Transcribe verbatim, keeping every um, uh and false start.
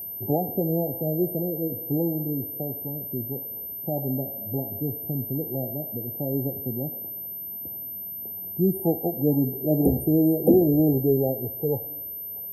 Black on the outside of this, I know it looks blue under these false lights, is what carbon black does tend to look like that, but the car is actually black. Beautiful upgraded leather interior, really, really do like this colour.